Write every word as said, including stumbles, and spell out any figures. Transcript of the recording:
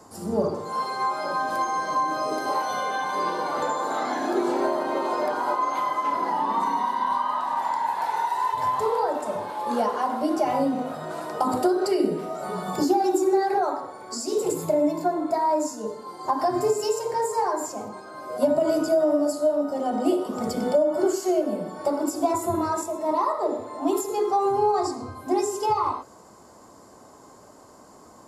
Вот. Кто это? Я арбитянин. А кто ты? Я единорог, житель страны фантазии. А как ты здесь оказался? Я полетела на своем корабле и потерпел крушение. Так у тебя сломался корабль? Мы тебе поможем, друзья!